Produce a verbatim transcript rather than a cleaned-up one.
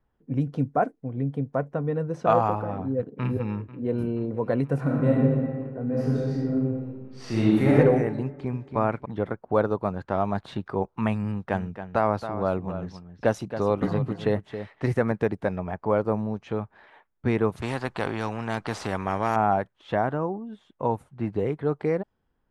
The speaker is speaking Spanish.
Linkin Park, pues, Linkin Park también es de esa época Ah, y el, y el, ujú. y el vocalista también, también se suicidó. Sí, fíjate que Pero de Linkin Park yo recuerdo cuando estaba más chico, me encantaba su álbumes, casi todos los escuché. Tristemente ahorita no me acuerdo mucho, pero fíjate que había una que se llamaba Shadows of the Day, creo que era.